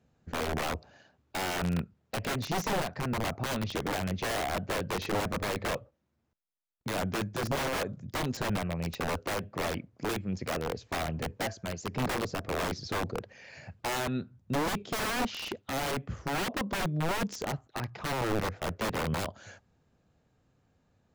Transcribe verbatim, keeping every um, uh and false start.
very well. Um, again, she's in that kind of like partnership with Anna Jay that, that she'll ever break up. You know, there, there's no, don't turn them on each other. They're great. Leave them together. It's fine. They're best mates. They can go their separate ways. It's all good. Um, Nikki Ash, I probably would. I, I can't remember if I did or not.